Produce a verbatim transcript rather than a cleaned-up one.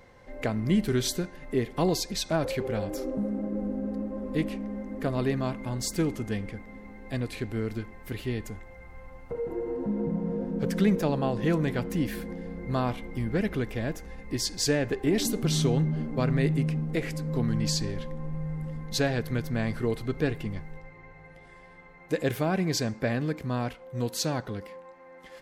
kan niet rusten eer alles is uitgepraat. Ik kan alleen maar aan stilte denken en het gebeurde vergeten. Het klinkt allemaal heel negatief, maar in werkelijkheid is zij de eerste persoon waarmee ik echt communiceer. Zij het met mijn grote beperkingen. De ervaringen zijn pijnlijk, maar noodzakelijk.